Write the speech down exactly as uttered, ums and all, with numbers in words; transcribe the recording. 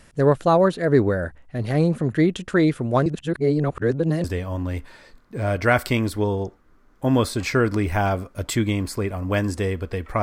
There were flowers everywhere, and hanging from tree to tree from one you know Wednesday only. Uh, DraftKings will almost assuredly have a two-game slate on Wednesday, but they probably